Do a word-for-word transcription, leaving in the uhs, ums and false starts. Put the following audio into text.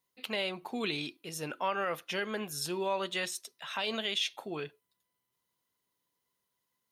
The nickname "Kuhli" is in honor of German zoologist Heinrich Kuhl.